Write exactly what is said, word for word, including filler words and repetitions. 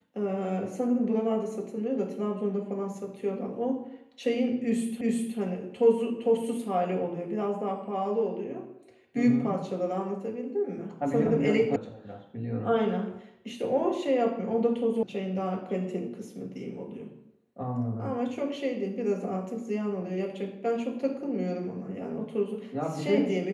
Eee, sanırım buralarda satılmıyor da Trabzon'da falan satıyorlar. O çayın üst üst hani tozu tozsuz hali oluyor. Biraz daha pahalı oluyor. Hı Büyük hı. parçaları anlatabildim mi? Ha, biliyorum, Sanırım biliyorum elek parçalar, biliyorum. Aynen. İşte o şey yapmıyor. O da toz çayın daha kaliteli kısmı diyeyim oluyor. Anladım. Ama çok şey değil. Biraz artık ziyan oluyor. Yapacak ben çok takılmıyorum ona. Yani o tozu Ya bir şey de diye